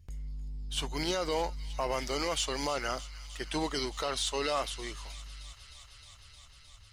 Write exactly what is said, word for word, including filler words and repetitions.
Su cuñado abandonó a su hermana, que tuvo que educar sola a su hijo.